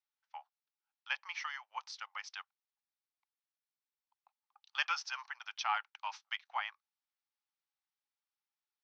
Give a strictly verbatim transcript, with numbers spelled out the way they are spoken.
For, let me show you what step by step. Let us jump into the chart of Bitcoin.